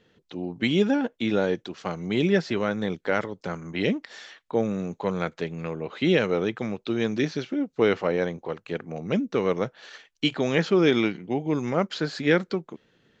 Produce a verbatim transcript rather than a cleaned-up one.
Tu vida y la de tu familia, si va en el carro también, con con la tecnología, ¿verdad? Y como tú bien dices, pue puede fallar en cualquier momento, ¿verdad? Y con eso del Google Maps, es cierto,